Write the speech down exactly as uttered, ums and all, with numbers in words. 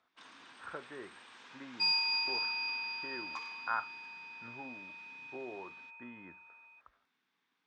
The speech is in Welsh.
chydig, flin, bwll, cyw, all, nhw, bod, bydd.